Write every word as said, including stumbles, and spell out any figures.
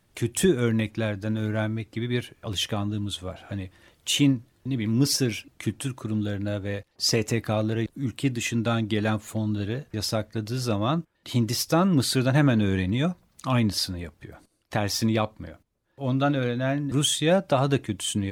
kötü örneklerden öğrenmek gibi bir alışkanlığımız var. Hani Çin, ne bileyim Mısır kültür kurumlarına ve S T K'lara ülke dışından gelen fonları yasakladığı zaman Hindistan Mısır'dan hemen öğreniyor, aynısını yapıyor. Tersini yapmıyor. Ondan öğrenen Rusya daha da kötüsünü